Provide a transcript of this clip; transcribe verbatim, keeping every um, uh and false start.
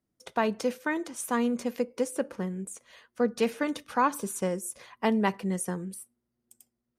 by different scientific disciplines for different processes and mechanisms.